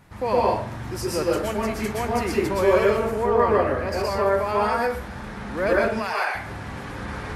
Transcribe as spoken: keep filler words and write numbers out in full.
Fall. This is a twenty twenty Toyota four runner S R five, red and black.